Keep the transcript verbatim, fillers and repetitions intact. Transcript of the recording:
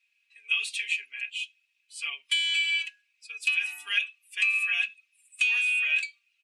and those two should match. So, so it's fifth fret, fifth fret, fourth fret,